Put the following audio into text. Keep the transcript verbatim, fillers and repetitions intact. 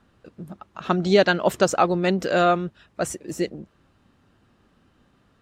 haben die ja dann oft das Argument, ähm, was sind